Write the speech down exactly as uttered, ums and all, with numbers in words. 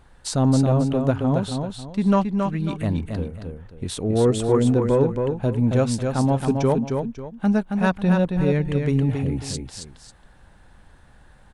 Summoned out of the house, did not re-enter. His oars were in the boat, having just come off a job, and the captain appeared to be in haste.